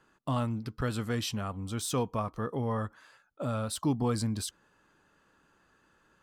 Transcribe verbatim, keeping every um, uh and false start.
on the Preservation albums, or Soap Opera, or uh, Schoolboys in Disgrace.